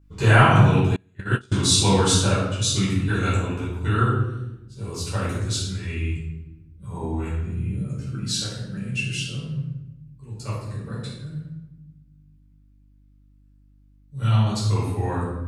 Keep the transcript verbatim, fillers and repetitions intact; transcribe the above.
down a little bit here to a slower step, just so we can hear that a little bit clearer. So let's try to get this in a, oh, in the uh, three second range or so. A little tough to get right to there. Well, let's go for